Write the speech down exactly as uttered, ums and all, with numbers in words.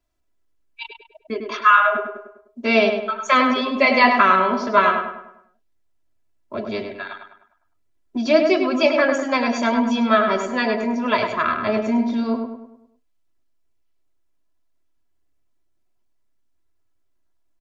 是糖，对，香精再加糖是吧？我觉得，你觉得最不健康的是那个香精吗？还是那个珍珠奶茶？那个珍珠？